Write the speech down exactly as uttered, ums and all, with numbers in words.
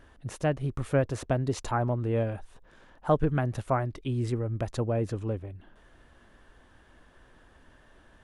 Instead, he preferred to spend his time on the earth, helping men to find easier and better ways of living.